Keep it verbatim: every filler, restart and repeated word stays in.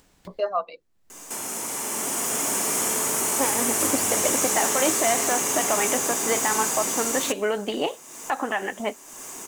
হতে হবে। হ্যাঁ হ্যাঁ, বুঝতে পেরেছি। তারপরে সয়া সস বা টমেটো সস যেটা আমার পছন্দ সেগুলো দিয়ে তখন রান্নাটা হয়।